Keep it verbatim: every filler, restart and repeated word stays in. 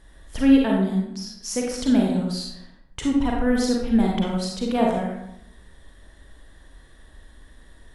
three onions, six tomatoes, two peppers or pimentos together,